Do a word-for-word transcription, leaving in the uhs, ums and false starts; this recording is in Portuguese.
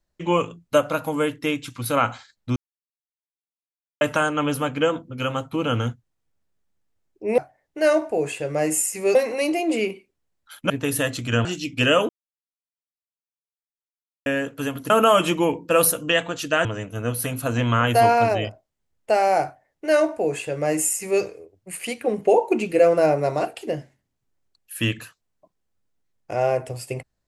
dá para converter, tipo, sei lá, vai estar na mesma gram, gramatura, né? Não, não, poxa, mas se você. Não, não entendi. trinta e sete gramas de grão, é, por exemplo. Não, não, eu digo, para eu saber a quantidade, mas entendeu? Sem fazer mais ou fazer. Tá, tá. Não, poxa, mas se vo- fica um pouco de grão na, na máquina? Fica. Ah, então você tem que.